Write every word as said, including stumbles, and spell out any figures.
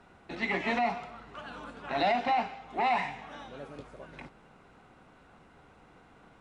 النتيجة كده ثلاثة واحد.